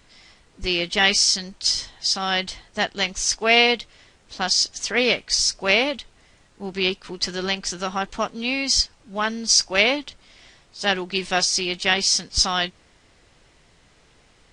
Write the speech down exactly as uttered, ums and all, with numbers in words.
the adjacent side, that length squared plus three x squared will be equal to the length of the hypotenuse, one squared. So that will give us the adjacent side